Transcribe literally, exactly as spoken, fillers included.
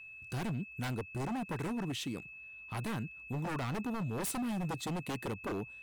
தரம் நாங்க பெருமைப்படுற ஒரு விஷயம். அதான் உங்களோட அனுபவம் மோசமா இருந்துச்சுன்னு கேக்குறப்போ